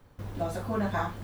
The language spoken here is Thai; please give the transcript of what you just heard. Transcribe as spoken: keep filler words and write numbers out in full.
รอสักครู่นะคะ